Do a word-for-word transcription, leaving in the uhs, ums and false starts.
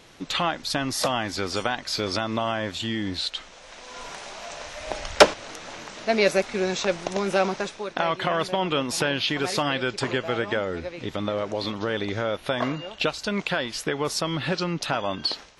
types and sizes of axes and knives used. Our correspondent says she decided to give it a go, even though it wasn't really her thing, just in case there was some hidden talent.